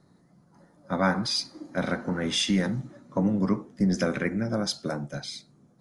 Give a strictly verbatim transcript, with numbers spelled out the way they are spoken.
Abans es reconeixien com un grup dins del regne de les plantes.